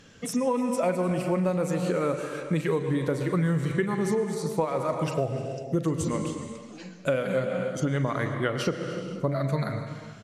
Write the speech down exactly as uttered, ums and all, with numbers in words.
uns, also nicht wundern, dass ich äh, nicht irgendwie, dass ich unhöflich bin oder so, das ist vorher also abgesprochen. Wir duzen uns. Äh, äh, schon immer eigentlich, ja, stimmt, von Anfang an.